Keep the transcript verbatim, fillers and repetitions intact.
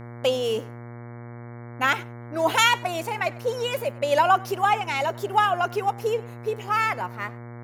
ปีนะหนูห้าปีใช่ไหมพี่ยี่สิบปีแล้วเราคิดว่ายังไงเราคิดว่าเราคิดว่าพี่พี่พลาดเหรอคะ